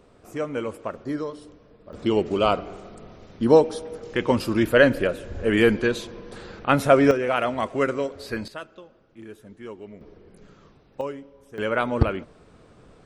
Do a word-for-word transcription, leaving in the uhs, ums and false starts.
De los partidos, Partido Popular y Vox, que con sus diferencias evidentes han sabido llegar a un acuerdo sensato y de sentido común. Hoy celebramos la victoria.